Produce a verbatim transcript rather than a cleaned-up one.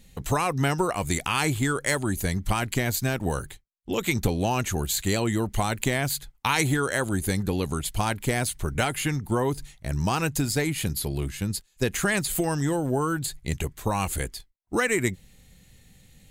a proud member of the I Hear Everything Podcast Network. Looking to launch or scale your podcast? I Hear Everything delivers podcast production, growth, and monetization solutions that transform your words into profit. Ready to